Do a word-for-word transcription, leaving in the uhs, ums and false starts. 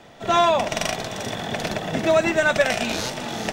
Itu wali dan apa lagi?